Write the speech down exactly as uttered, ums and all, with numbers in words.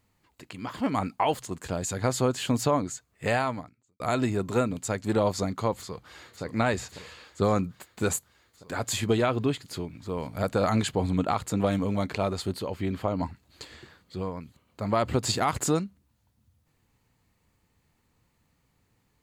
Diggi, mach mir mal einen Auftritt klar. Ich sag, hast du heute schon Songs? Ja, Mann. Alle hier drin und zeigt wieder auf seinen Kopf. So. Ich sag, nice. So, und das der hat sich über Jahre durchgezogen. So, er hat da angesprochen, so mit achtzehn war ihm irgendwann klar, das willst du auf jeden Fall machen. So, und dann war er plötzlich achtzehn.